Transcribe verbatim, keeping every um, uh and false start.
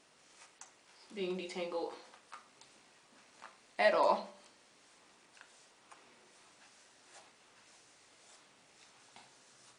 being detangled at all.